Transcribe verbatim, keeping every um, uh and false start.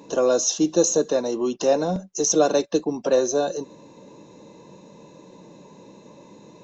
Entre les fites setena i vuitena és la recta compresa entre